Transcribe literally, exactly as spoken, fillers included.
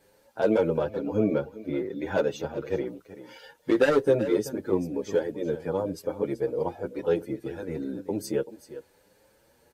المعلومات المهمة لهذا الشهر الكريم. بداية باسمكم مشاهدينا الكرام، اسمحوا لي بأن أرحب بضيفي في هذه الأمسية